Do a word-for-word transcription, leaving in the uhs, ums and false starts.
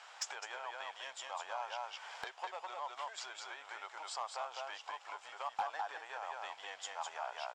extérieur des liens du mariage est probablement plus élevé que le pourcentage des couples vivant à l'intérieur des liens du mariage.